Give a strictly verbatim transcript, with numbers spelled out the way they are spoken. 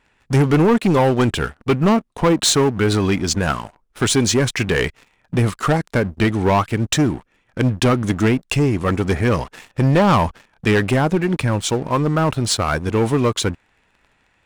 They have been working all winter, but not quite so busily as now, for since yesterday they have cracked that big rock in two, and dug the great cave under the hill, and now they are gathered in council on the mountainside that overlooks a